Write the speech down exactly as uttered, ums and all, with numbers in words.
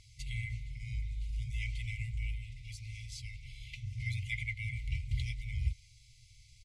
game uh, on the empty netter, but it wasn't me, so I wasn't thinking about it, but it happened anyway.